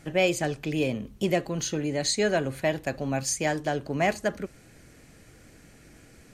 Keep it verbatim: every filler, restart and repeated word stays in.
serveis al client i de consolidació de l'oferta comercial del comerç de proximitat.